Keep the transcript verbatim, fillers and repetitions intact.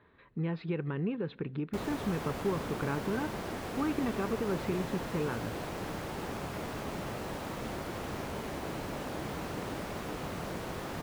μιας Γερμανίδας πριγκίπισσας με παππού αυτοκράτορα που έγινε κάποτε βασίλισσα της Ελλάδας.